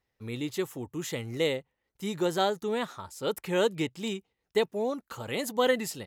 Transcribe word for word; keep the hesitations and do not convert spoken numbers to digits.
फॅमिलीचे फोटू शेणले ती गजाल तुवें हांसत खेळत घेतली तें पळोवन खरेंच बरें दिसलें.